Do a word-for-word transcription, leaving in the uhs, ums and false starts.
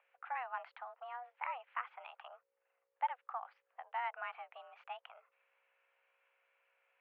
Crow once told me I was very fascinating, but of course, the bird might have been mistaken.